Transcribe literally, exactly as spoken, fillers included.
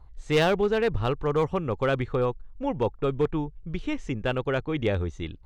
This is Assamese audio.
শ্বেয়াৰ বজাৰে ভাল প্ৰদৰ্শন নকৰা বিষয়ক মোৰ বক্তব্যটো বিশেষ চিন্তা নকৰাকৈ দিয়া হৈছিল।